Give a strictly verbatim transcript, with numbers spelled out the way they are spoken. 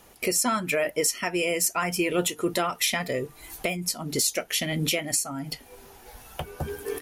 Cassandra is Javier's ideological dark shadow, bent on destruction and genocide.